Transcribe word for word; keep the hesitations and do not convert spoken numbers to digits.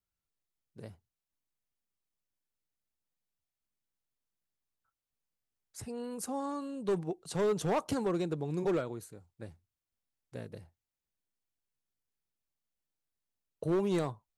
네. 생선도 뭐, 저는 정확히는 모르겠는데 먹는 걸로 알고 있어요. 네. 네네. 곰이요.